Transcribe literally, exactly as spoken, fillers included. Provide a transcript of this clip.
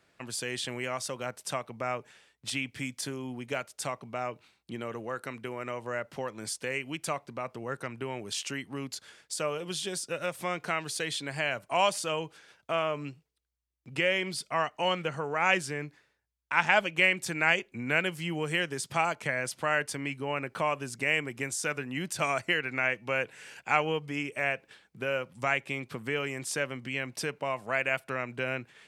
conversation. We also got to talk about G P two. We got to talk about, you know, the work I'm doing over at Portland State. We talked about the work I'm doing with Street Roots. So it was just a, a fun conversation to have. Also, um, games are on the horizon. I have a game tonight. None of you will hear this podcast prior to me going to call this game against Southern Utah here tonight, but I will be at the Viking Pavilion, seven p.m. tip-off right after I'm done